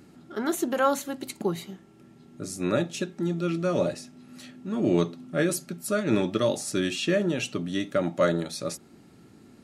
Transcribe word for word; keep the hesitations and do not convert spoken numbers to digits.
Она собиралась выпить кофе. Значит, не дождалась. Ну вот, а я специально удрал с совещания, чтобы ей компанию составить.